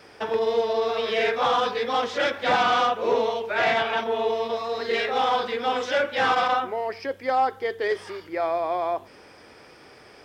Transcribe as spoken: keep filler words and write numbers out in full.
Il est vent dimanche pia pour faire l'amour. Il est vent dimanche pia. Mon chepia qui était si bien.